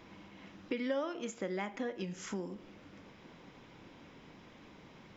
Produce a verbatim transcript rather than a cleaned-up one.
Below is the letter in full.